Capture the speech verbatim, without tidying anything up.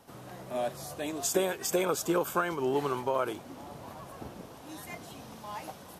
Uh, stainless, Stain stainless steel frame with aluminum body. He said she might.